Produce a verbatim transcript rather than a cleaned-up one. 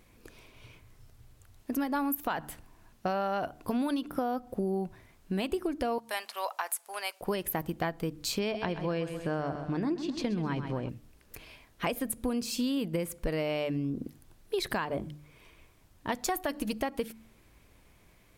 Îți mai dau un sfat. Comunică cu medicul tău pentru a-ți spune cu exactitate ce ai voie să mănânci și ce nu ai voie. Hai să-ți spun și despre mișcare. Această activitate